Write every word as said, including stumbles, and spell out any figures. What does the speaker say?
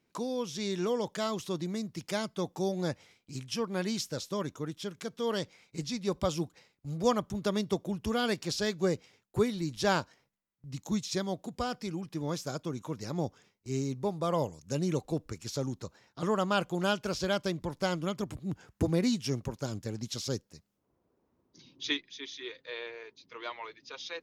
Così l'Olocausto dimenticato con il giornalista, storico, ricercatore Egidio Pasuc. Un buon appuntamento culturale che segue quelli già di cui ci siamo occupati. L'ultimo è stato, ricordiamo, il bombarolo Danilo Coppe, che saluto. Allora Marco, un'altra serata importante, un altro pomeriggio importante alle diciassette. Sì, sì, sì, eh, ci troviamo alle diciassette.